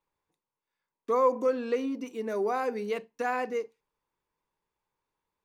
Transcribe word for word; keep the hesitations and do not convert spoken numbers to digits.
towgol leydi ina wawi yettade